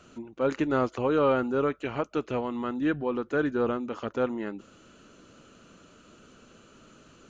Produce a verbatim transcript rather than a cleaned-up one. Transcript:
بلکه نسل‌های آینده را که حتی توانمندی بالاتری دارند به خطر می‌اندازد.